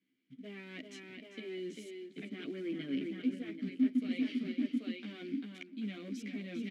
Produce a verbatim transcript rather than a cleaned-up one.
that is, is not willy-nilly. Exactly. That's like, that's like, um, um, you know, it's kind of